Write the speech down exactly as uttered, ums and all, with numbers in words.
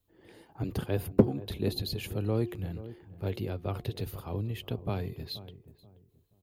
Am Treffpunkt lässt er sich verleugnen, weil die erwartete Frau nicht dabei ist.